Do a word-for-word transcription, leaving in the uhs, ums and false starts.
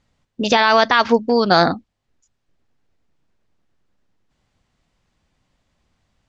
尼加拉瓜大瀑布呢？